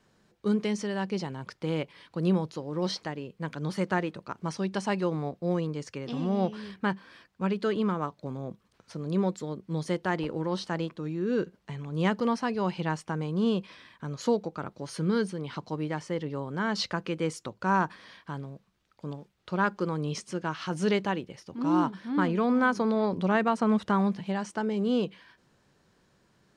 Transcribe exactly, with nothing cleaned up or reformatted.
運転するだけじゃなくてこう荷物を下ろしたりなんか乗せたりとか、まあ、そういった作業も多いんですけれども、えーまあ、割と今はこのその荷物を乗せたり下ろしたりというあの荷役の作業を減らすためにあの倉庫からこうスムーズに運び出せるような仕掛けですとか、あのこのトラックの荷室が外れたりですとか、うんうんまあ、いろんなそのドライバーさんの負担を減らすために